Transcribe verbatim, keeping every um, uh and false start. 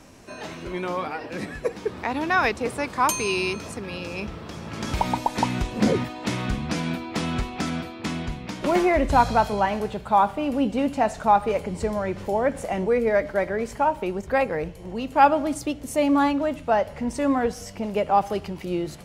You know, I, I don't know. It tastes like coffee to me. We're here to talk about the language of coffee. We do test coffee at Consumer Reports, and we're here at Gregory's Coffee with Gregory. We probably speak the same language, but consumers can get awfully confused